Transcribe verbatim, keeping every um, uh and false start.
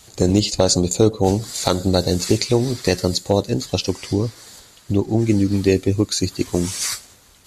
der nicht weißen Bevölkerung fanden bei der Entwicklung der Transportinfrastruktur nur ungenügende Berücksichtigung.